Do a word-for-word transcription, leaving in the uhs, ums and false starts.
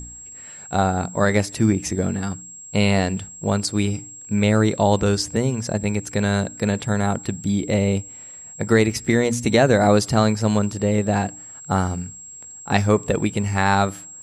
uh, or I guess two weeks ago now. And once we marry all those things, I think it's gonna gonna turn out to be a a great experience together. I was telling someone today that um, I hope that we can have